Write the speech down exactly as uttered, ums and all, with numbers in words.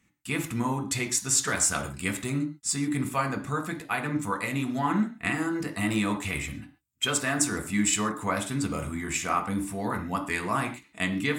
Gift Mode takes the stress out of gifting so you can find the perfect item for anyone and any occasion. Just answer a few short questions about who you're shopping for and what they like, and Gift